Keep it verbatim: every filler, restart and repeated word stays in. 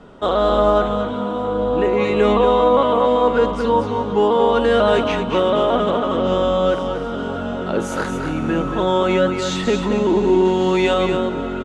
لیلا به دنبال اکبر، از خیمه هایت چه گویم